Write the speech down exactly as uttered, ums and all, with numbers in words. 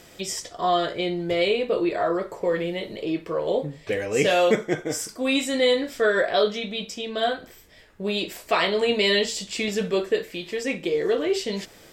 released uh, in May, but we are recording it in April. Barely. So, squeezing in for L G B T month, we finally managed to choose a book that features a gay relationship.